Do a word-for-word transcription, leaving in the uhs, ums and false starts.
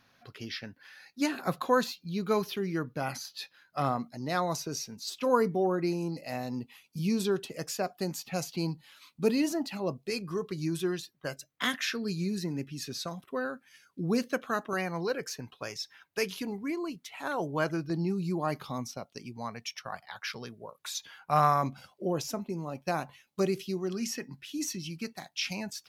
application. Yeah, of course, you go through your best um, analysis and storyboarding and user t- acceptance testing, but it isn't until a big group of users that's actually using the piece of software with the proper analytics in place that you can really tell whether the new U I concept that you wanted to try actually works um, or something like that. But if you release it in pieces, you get that chance